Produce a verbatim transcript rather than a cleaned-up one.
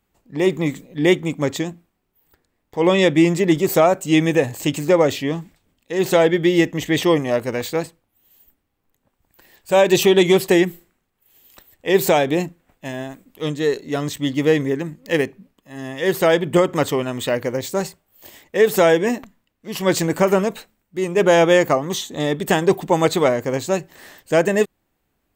Legnik maçı. Polonya birinci Ligi saat yirmide. sekizde başlıyor. Ev sahibi bir yetmiş beşe oynuyor arkadaşlar. Sadece şöyle göstereyim. Ev sahibi. E, önce yanlış bilgi vermeyelim. Evet. E, ev sahibi dört maç oynamış arkadaşlar. Ev sahibi üç maçını kazanıp birinde berabere kalmış. E, bir tane de kupa maçı var arkadaşlar. Zaten ev